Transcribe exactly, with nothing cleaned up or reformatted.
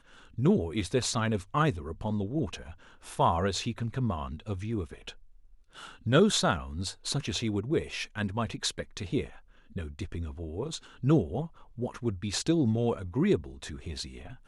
nor is there sign of either upon the water, far as he can command a view of it. No sounds such as he would wish and might expect to hear, no dipping of oars, nor, what would be still more agreeable to his ear,